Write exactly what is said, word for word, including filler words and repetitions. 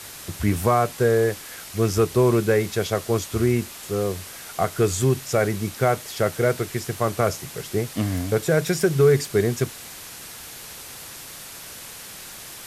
private, vânzătorul de aici și-a construit, a căzut, s-a ridicat și a creat o chestie fantastică, știi? Mm-hmm. De aceea aceste două experiențe